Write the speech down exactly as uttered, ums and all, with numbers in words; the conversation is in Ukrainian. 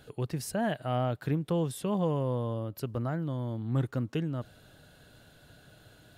От і все. А крім того всього, це банально меркантильна